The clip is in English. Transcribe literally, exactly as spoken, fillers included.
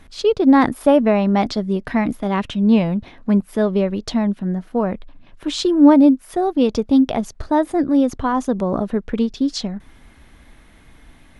She did not say very much of the occurrence that afternoon when Sylvia returned from the fort, for she wanted Sylvia to think as pleasantly as possible of her pretty teacher.